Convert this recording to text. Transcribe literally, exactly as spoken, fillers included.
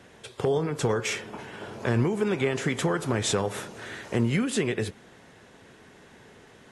Pulling the torch and moving the gantry towards myself and using it as